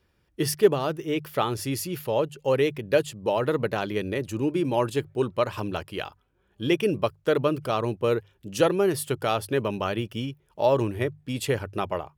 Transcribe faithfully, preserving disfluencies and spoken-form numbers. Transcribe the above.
اس کے بعد ایک فرانسیسی فوج اور ایک ڈچ بارڈر بٹالین نے جنوبی مورڈجک پل پر حملہ کیا، لیکن بختربند کاروں پر جرمن اسٹوکاس نے بمباری کی اور انہیں پیچھے ہٹنا پڑا۔